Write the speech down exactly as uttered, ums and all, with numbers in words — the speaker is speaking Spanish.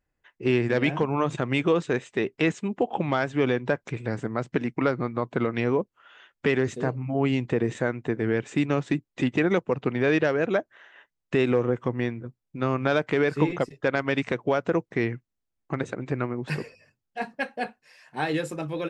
Eh, la vi ¿Ya? con unos amigos, este, es un poco más violenta que las demás películas, no, no te lo niego, pero está Sí. muy interesante de ver. Sí, no, sí, si tienes la oportunidad de ir a verla, te lo recomiendo. No, nada que ver con Sí, sí. Capitán América cuatro, que honestamente no me gustó. Ah, yo eso tampoco